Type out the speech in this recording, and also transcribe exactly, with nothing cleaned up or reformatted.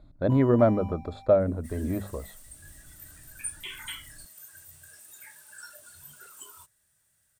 Then he remembered that the stone had been useless.